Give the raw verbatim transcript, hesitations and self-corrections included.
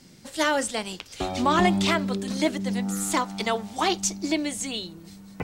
Flowers, Lenny. Marlon Campbell delivered them himself in a white limousine.